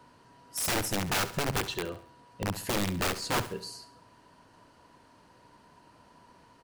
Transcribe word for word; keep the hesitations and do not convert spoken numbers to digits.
sensing their temperature and feeling their surface.